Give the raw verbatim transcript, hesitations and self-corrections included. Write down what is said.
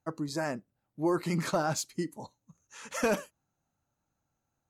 represent working class people.